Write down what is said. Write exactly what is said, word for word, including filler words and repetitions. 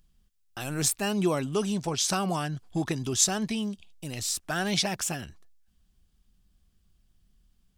I understand you are looking for someone who can do something in a Spanish accent.